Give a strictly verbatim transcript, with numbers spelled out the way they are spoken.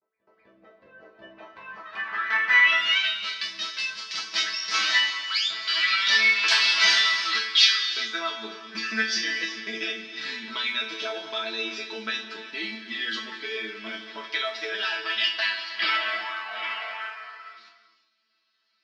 Sí. Imagínate que a Bomba le dice convento. ¿Sí? ¿Y eso por qué, hermano? Porque lo tiene la hermanita.